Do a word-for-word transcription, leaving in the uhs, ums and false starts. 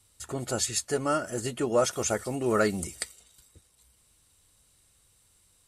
Hezkuntza sistema ez ditugu asko sakondu oraindik.